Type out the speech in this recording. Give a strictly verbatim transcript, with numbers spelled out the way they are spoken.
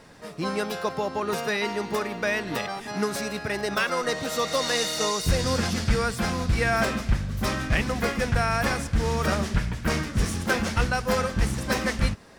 Il mio amico popolo sveglio un po' ribelle, non si riprende ma non è più sottomesso. Se non riesci più a studiare e non vuoi più andare a scuola, se sei stanca al lavoro e sei stanca che